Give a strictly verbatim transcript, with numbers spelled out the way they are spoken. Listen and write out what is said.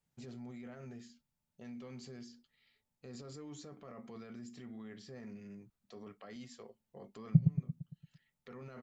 muy grandes. Entonces, esa se usa para poder distribuirse en todo el país o, o todo el mundo. Pero una